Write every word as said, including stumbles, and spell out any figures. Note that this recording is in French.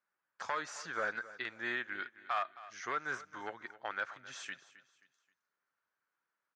Troye Sivan est né le à Johannesburg, en Afrique du Sud.